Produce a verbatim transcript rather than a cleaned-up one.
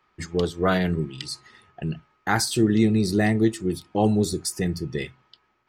was Ryan-Runi's, an Astur Leonese language which is almost extinct today.